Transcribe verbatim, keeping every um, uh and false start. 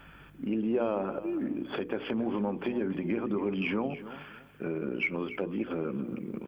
Il y a, ça a été assez mouvementé, il y a eu des guerres de religion, euh, je n'ose pas dire... Euh,